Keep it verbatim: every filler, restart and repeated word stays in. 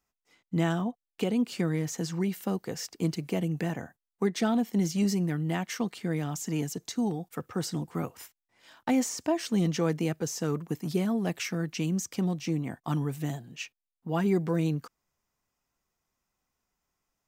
Now, Getting Curious has refocused into Getting Better, where Jonathan is using their natural curiosity as a tool for personal growth. I especially enjoyed the episode with Yale lecturer James Kimmel Junior on revenge, why your brain